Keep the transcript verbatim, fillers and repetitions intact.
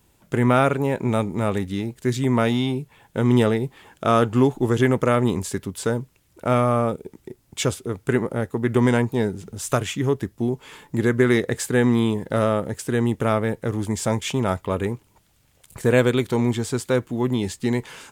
primárně na, na lidi, kteří mají, měli a, dluh u veřejnoprávní instituce, a, čas, prim, jakoby dominantně staršího typu, kde byly extrémní, a, extrémní právě různý sankční náklady, které vedly k tomu, že se z té původní jistiny